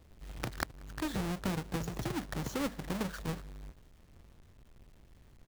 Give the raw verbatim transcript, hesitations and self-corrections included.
Скажи мне пару позитивных, красивых и добрых слов.